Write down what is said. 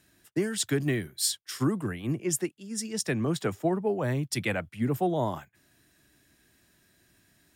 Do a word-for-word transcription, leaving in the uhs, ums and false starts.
There's good news. TruGreen is the easiest and most affordable way to get a beautiful lawn.